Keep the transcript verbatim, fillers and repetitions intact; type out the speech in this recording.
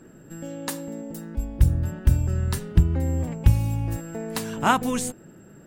Hapus